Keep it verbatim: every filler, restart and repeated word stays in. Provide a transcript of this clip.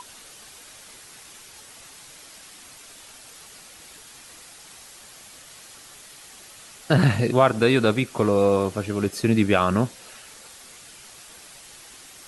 Eh, guarda, io da piccolo facevo lezioni di piano